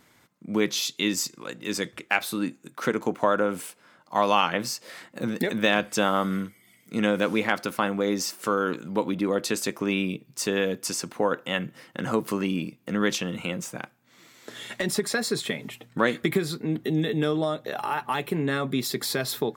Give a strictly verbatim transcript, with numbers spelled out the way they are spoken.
which is is a absolutely critical part of our lives. Yep. That um, you know that we have to find ways for what we do artistically to to support and and hopefully enrich and enhance that. And success has changed, right? Because n- n- no long, I, I can now be successful